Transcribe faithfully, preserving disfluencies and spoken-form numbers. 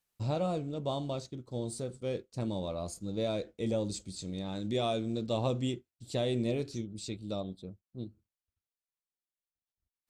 Her albümde bambaşka bir konsept ve tema var aslında veya ele alış biçimi. Yani bir albümde daha bir hikayeyi narratif bir şekilde anlatıyor. Hı.